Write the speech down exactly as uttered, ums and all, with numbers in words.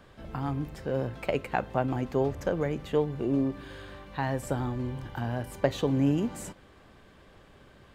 Um, to K CAP by my daughter, Rachel, who has um, uh, special needs.